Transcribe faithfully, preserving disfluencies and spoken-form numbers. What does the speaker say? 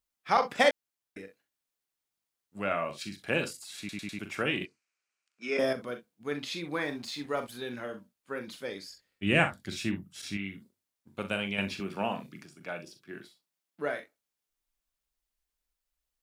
How petty is it? Well, she's pissed. She, she, she betrayed. Yeah, but when she wins, she rubs it in her friend's face. Yeah, because she, she... But then again, she was wrong because the guy disappears. Right.